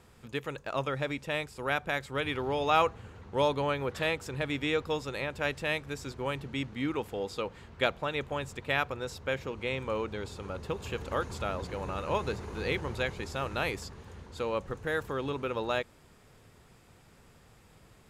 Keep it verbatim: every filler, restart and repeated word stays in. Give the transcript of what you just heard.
different other heavy tanks. The Rat Pack's ready to roll out. We're all going with tanks and heavy vehicles and anti-tank. This is going to be beautiful. So we've got plenty of points to cap on this special game mode. There's some uh, tilt-shift art styles going on. Oh, the, the Abrams actually sound nice. So uh, prepare for a little bit of a lag.